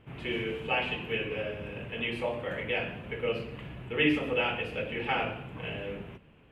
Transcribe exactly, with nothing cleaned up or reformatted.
to flash it with uh, a new software again, because the reason for that is that you have uh,